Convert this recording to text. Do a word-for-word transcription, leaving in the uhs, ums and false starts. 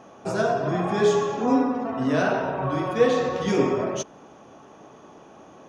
दुई फेस उन या दुई फेस यो